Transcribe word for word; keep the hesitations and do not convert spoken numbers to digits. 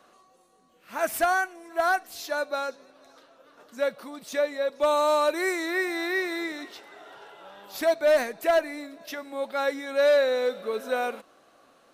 حسن رد شود ز کوچه باریک، چه بهترین که مغیر گذر